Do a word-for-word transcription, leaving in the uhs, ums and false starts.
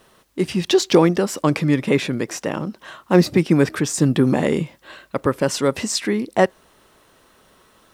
If you've just joined us on Communication Mixdown, I'm speaking with Kristin Du Mez, a professor of history at